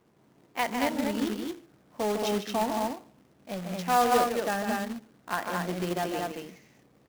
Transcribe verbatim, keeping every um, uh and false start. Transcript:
Edmund Lee, Ho Chi Chong, and Chao Yok San are in the database.